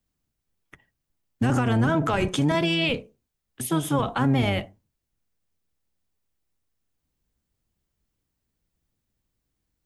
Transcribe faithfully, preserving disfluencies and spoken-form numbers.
だからななんかいきなり、そうそう、雨、